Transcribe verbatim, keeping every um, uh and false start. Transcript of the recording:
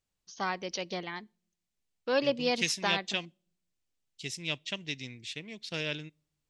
sadece gelen. Böyle E, bir bunu yer kesin isterdim. yapacağım, kesin yapacağım dediğin bir şey mi, yoksa hayalin